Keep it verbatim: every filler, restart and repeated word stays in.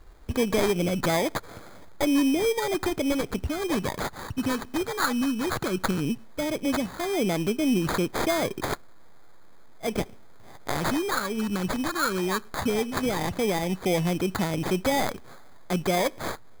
Could go with an adult, and you may want to take a minute to ponder this, because even our new Wisco team thought it was a higher number than research shows. Okay, as you know, we mentioned it earlier, kids laugh around four hundred times a day. Adults